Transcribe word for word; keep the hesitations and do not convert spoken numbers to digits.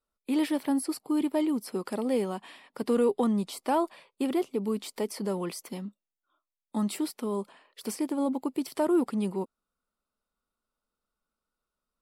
Или же французскую революцию Карлейла, которую он не читал и вряд ли будет читать с удовольствием. Он чувствовал, что следовало бы купить вторую книгу